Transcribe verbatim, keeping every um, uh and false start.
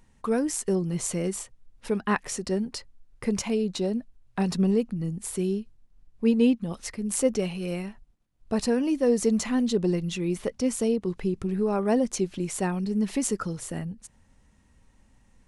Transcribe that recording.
Gross illnesses, from accident, contagion, and malignancy, we need not consider here, but only those intangible injuries that disable people who are relatively sound in the physical sense.